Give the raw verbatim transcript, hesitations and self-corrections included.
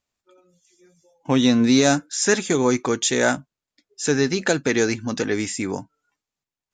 Hoy en día, Sergio Goycochea se dedica al periodismo televisivo.